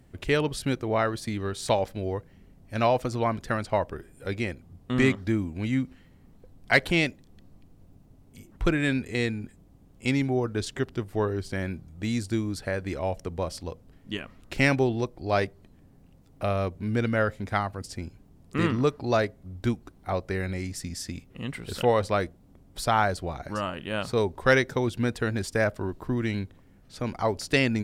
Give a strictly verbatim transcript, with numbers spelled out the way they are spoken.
Caleb Smith, the wide receiver, sophomore, and offensive lineman Terrence Harper. Again, mm. big dude. When you, I can't put it in, in any more descriptive words than these dudes had the off the bus look. Yeah. Campbell looked like a Mid-American Conference team. They mm. looked like Duke out there in the A C C. Interesting. As far as like size wise. Right. Yeah. So credit Coach Minter and his staff for recruiting some outstanding